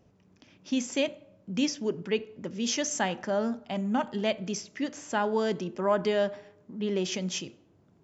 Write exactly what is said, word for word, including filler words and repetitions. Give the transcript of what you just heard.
he said this would break the vicious cycle and not let disputes sour the broader relationship